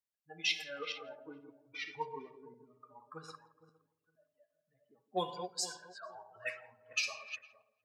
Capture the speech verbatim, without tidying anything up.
Nem is kell a politikus gondolatainak a közvetlenül neki a kontroll szerze a legfontosabb.